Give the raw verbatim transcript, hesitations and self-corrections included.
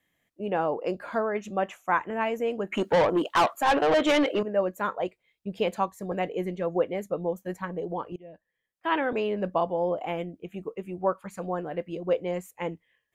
you know, encourage much fraternizing with people on the outside of the religion, even though it's not like you can't talk to someone that isn't Jehovah's Witness, but most of the time they want you to kind of remain in the bubble. And if you if you work for someone, let it be a witness. And